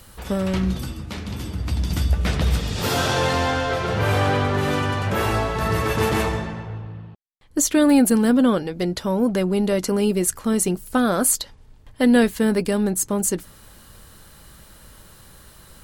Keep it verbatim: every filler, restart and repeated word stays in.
Um... Australians in Lebanon have been told their window to leave is closing fast and no further government-sponsored